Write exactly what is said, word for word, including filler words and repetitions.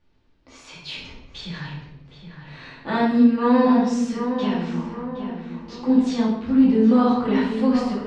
C'est une pyramide. Un immense caveau qui contient plus de morts que la fosse